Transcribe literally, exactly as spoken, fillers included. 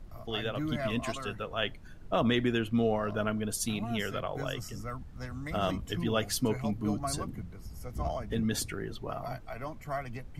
hopefully uh, that'll keep you interested. Other... That like, oh, maybe there's more uh, that I'm going to see in here that I'll like. And, they're, they're um, if you like smoking boots and, that's all I do. And mystery as well. I, I don't try to get people